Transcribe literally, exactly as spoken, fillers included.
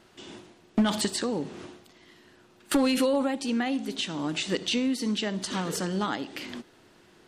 Not at all. For we've already made the charge that Jews and Gentiles alike